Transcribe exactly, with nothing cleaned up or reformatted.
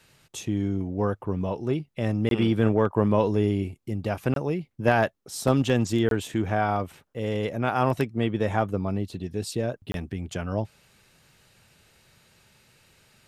to work remotely and maybe even work remotely indefinitely, that some Gen Zers who have a, and I don't think maybe they have the money to do this yet, again, being general,